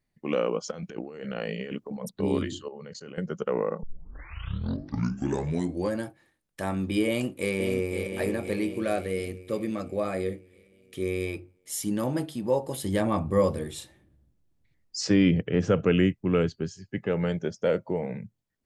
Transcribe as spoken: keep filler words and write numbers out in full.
Película bastante buena y él como actor Sí, hizo un excelente trabajo. película muy buena. También eh, hay una película de Tobey Maguire que, si no me equivoco, se llama Brothers. Sí, esa película específicamente está con